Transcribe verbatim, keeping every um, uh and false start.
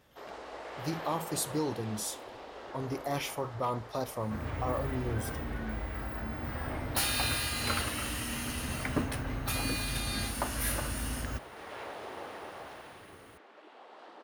The office buildings on the Ashford-bound platform are unused.